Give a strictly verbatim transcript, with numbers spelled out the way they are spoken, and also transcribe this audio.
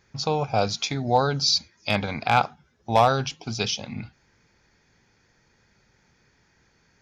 council has two wards and an at-large position.